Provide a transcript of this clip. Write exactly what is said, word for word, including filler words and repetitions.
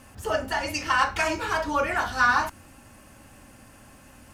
สนใจสิคะไกด์พาทัวร์ด้วยเหรอคะ